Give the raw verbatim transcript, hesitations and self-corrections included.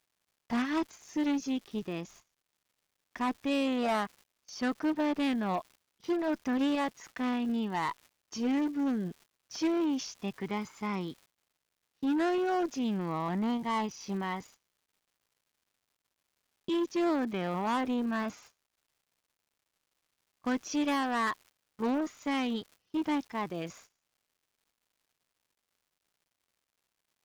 多発する時期です。家庭や職場での火の取り扱いには十分注意してください。火の用心をお願いします。以上で終わります。こちらは防災日高です。